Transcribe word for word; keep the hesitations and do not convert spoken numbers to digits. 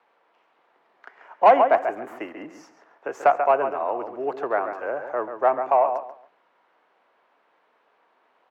Are you better than Thebes, that sat by the Nile with water round her, her rampart